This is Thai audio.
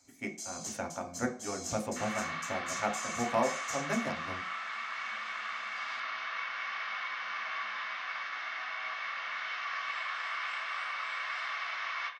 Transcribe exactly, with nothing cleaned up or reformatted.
กิจอุตสาหกรรมรถยนต์ผสมผสานกันนะครับแต่พวกเขาทำได้อย่างไร